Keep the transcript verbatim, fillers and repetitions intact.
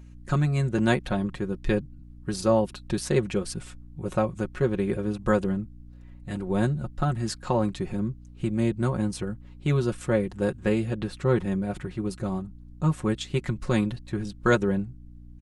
coming in the night time to the pit, resolved to save Joseph without the privity of his brethren. And when, upon his calling to him, he made no answer, he was afraid that they had destroyed him after he was gone, of which he complained to his brethren.